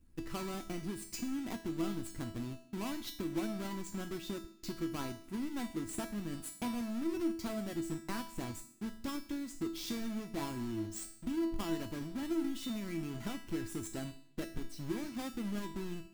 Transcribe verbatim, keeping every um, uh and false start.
McCullough and his team at the Wellness Company launched the One Wellness membership to provide free monthly supplements and unlimited telemedicine access with doctors that share your values. Be a part of a revolutionary new healthcare system that puts your health and well-being